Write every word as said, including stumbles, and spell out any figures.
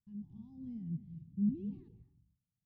I'm all in. We have